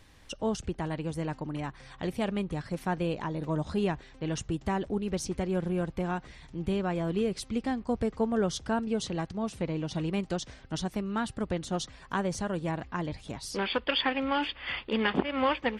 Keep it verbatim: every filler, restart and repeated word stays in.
hospitalarios de la comunidad. Alicia Armentia, jefa de alergología del Hospital Universitario Río Ortega de Valladolid, explica en COPE cómo los cambios en la atmósfera y los alimentos nos hacen más propensos a desarrollar alergias. Nosotros salimos y nacemos de